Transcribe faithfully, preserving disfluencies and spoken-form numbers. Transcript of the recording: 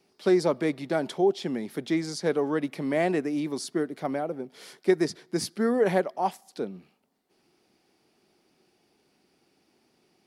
Please, I beg you, don't torture me. For Jesus had already commanded the evil spirit to come out of him. Get this. The spirit had often